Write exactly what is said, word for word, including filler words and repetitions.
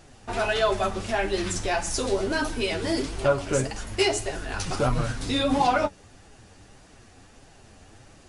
Jag jobbar på Karolinska Solna P M I. Det stämmer i alla fall. Du har